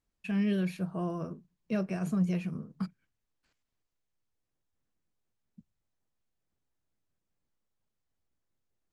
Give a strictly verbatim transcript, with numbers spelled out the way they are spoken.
生日的时候要给他送些什么呢？